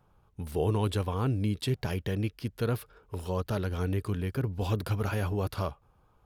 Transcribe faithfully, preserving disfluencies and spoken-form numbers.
وہ نوجوان نیچے ٹائٹینک کی طرف غوطہ لگانے کو لے کر بہت گھبرایا ہوا تھا۔